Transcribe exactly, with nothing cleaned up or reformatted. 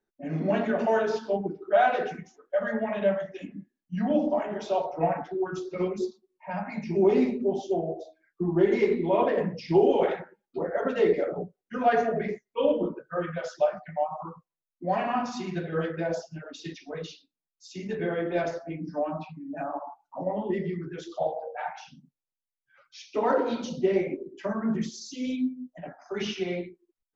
And when your heart is filled with gratitude for everyone and everything, you will find yourself drawn towards those happy, joyful souls who radiate love and joy wherever they go. Your life will be filled with the very best life can offer. Why not see the very best in every situation? See the very best being drawn to you now. I want to leave you with this call to action. Start each day determined to see and appreciate